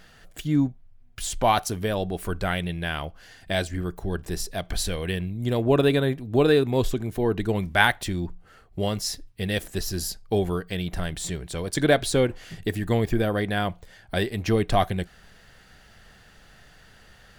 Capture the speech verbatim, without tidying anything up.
few spots available for dine-in now as we record this episode. And, you know, what are they going to, what are they most looking forward to going back to once and if this is over anytime soon? So it's a good episode if you're going through that right now. I enjoyed talking to